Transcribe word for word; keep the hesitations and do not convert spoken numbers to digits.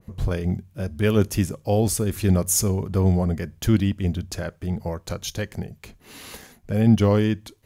playing abilities, also if you're not so don't want to get too deep into tapping or touch technique. Then enjoy it